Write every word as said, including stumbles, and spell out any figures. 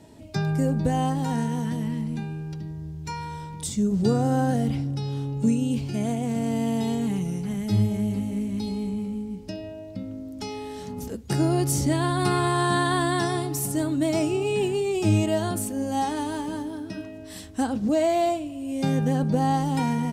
goodbye to what we had. The good times still made us laugh, outweigh the bad.